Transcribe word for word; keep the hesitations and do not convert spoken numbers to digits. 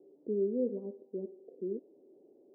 Do you like red tea?